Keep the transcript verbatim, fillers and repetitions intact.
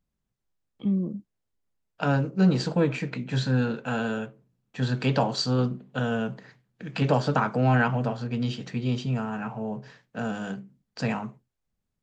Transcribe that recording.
嗯。呃，那你是会去给就是呃就是给导师呃给导师打工啊，然后导师给你写推荐信啊，然后呃这样。